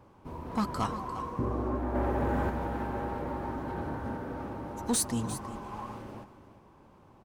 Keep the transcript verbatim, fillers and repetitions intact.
Пока. В пустыне.